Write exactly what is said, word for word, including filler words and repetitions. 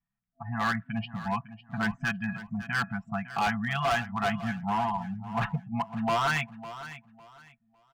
I had already finished the book, and I said to my therapist, like, I realized what I did wrong. Like, my, my, my